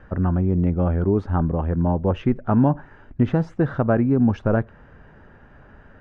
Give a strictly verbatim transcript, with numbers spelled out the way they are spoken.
برنامه نگاه روز همراه ما باشید. اما نشست خبری مشترک